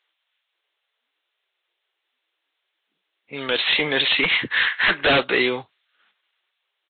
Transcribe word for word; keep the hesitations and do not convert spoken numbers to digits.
ميرسي ميرسي. دعب ايوه.